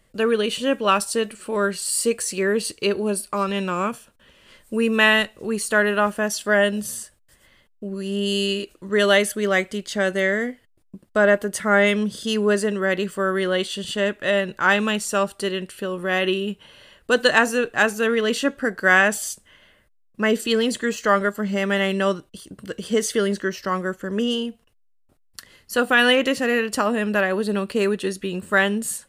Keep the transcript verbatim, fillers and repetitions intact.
The relationship lasted for six years. It was on and off. We met, we started off as friends. We realized we liked each other. But at the time, he wasn't ready for a relationship. And I myself didn't feel ready. But the, as, the, as the relationship progressed, my feelings grew stronger for him. And I know his feelings grew stronger for me. So finally, I decided to tell him that I wasn't okay with just being friends.